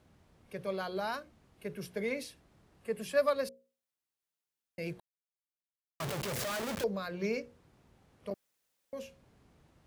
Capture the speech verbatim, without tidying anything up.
και το Λαλά και τους τρεις και τους έβαλε το κεφάλι, το μαλλί, το